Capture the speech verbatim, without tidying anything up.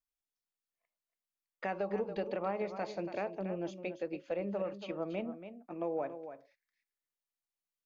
Cada grup de treball està centrat en un aspecte diferent de l'arxivament en la web.